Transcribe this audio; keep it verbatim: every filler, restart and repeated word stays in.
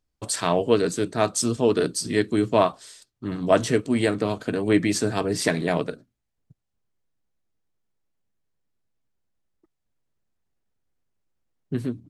潮，或者是他之后的职业规划，嗯，完全不一样的话，可能未必是他们想要的。嗯哼。